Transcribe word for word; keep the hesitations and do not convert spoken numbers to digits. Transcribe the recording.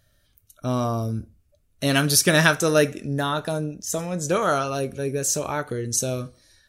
Um, and I'm just going to have to like knock on someone's door. Like, like that's so awkward. And so